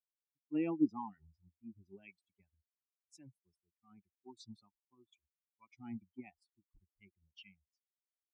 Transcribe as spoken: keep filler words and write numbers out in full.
He flailed his arms and beat his legs together, senselessly trying to force himself closer while trying to guess who could have taken the chance.